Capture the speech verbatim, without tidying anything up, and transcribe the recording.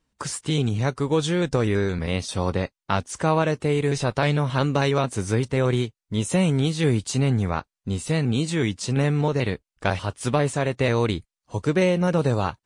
エックスティーにひゃくごじゅう という名称で扱われている車体の販売は続いており、にせんにじゅういちねんにはにせんにじゅういちねんモデルが発売されており、北米などでは